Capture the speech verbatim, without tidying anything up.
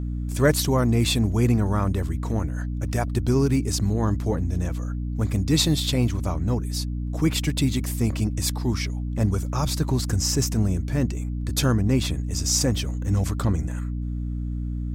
Threats to our nation waiting around every corner. Adaptability is more important than ever. When conditions change without notice, quick strategic thinking is crucial. And with obstacles consistently impending, determination is essential in overcoming them.